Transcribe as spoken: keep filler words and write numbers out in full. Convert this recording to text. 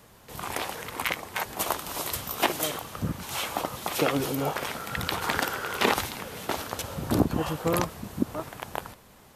Got it enough.